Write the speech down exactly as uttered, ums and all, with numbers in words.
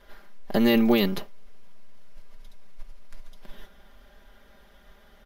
and then wind.